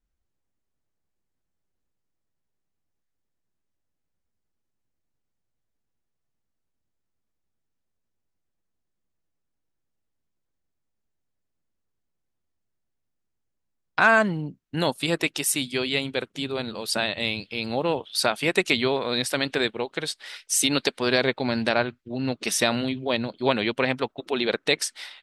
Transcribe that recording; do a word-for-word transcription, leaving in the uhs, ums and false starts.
Ah, n- no, fíjate que sí, yo ya he invertido en, o sea, en, en oro. O sea, fíjate que yo, honestamente, de brokers, sí no te podría recomendar alguno que sea muy bueno. Y bueno, yo, por ejemplo, ocupo Libertex.